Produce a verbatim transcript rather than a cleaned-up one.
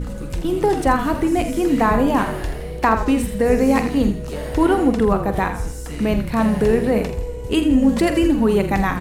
ᱤᱧ ᱫᱚ ᱡᱟᱦᱟᱸ ᱛᱤᱱᱟᱹᱜ ᱜᱤᱧ ᱫᱟᱲᱮᱭᱟᱜ ᱛᱟᱹᱯᱤᱥ ᱫᱟᱹᱲ ᱨᱮᱭᱟᱜ ᱜᱤᱧ ᱠᱩᱨᱩᱢᱩᱴᱩ ᱟᱠᱟᱫᱟ, ᱢᱮᱱᱠᱷᱟᱱ ᱫᱟᱹᱲ ᱨᱮ ᱤᱧ ᱢᱩᱪᱟᱹᱫ ᱤᱧ ᱦᱩᱭ ᱟᱠᱟᱱᱟ᱾